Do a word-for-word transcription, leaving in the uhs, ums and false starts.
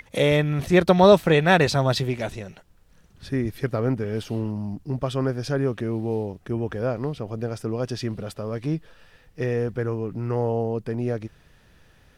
en cierto modo, frenar esa masificación. Sí, ciertamente, es un, un paso necesario que hubo que hubo que dar, ¿no? San Juan de Gaztelugatxe siempre ha estado aquí, eh, pero no tenía